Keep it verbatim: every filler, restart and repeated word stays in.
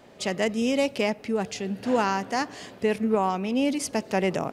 C'è da dire che è più accentuata per gli uomini rispetto alle donne.